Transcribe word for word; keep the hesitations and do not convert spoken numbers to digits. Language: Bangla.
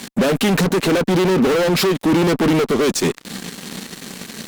ব্যাংকিং খাতে খেলাপি ঋণের বড় অংশই কুঋণে পরিণত হয়েছে।